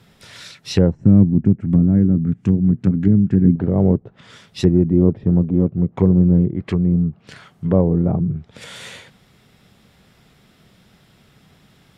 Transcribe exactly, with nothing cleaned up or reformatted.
שעשה עבודות בלילה בתור מתרגם טלגרמות של ידיעות שמגיעות מכל מיני עיתונים בעולם.